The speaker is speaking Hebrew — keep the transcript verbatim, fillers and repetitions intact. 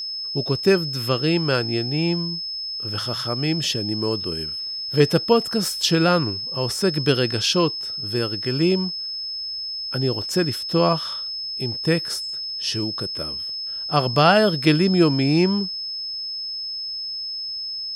הוא כותב דברים מעניינים וחכמים שאני מאוד אוהב. ואת הפודקאסט שלנו, העוסק ברגשות והרגלים, אני רוצה לפתוח עם טקסט שהוא כתב. ארבעה הרגלים יומיים